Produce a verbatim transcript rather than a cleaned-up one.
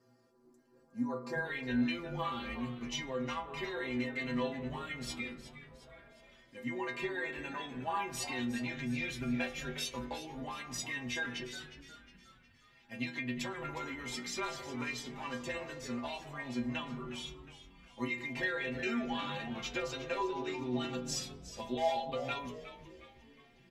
You are carrying a new wine, but you are not carrying it in an old wineskin. If you want to carry it in an old wineskin, then you can use the metrics of old wineskin churches. And you can determine whether you're successful based upon attendance and offerings and numbers. Or you can carry a new wine which doesn't know the legal limits of law, but knows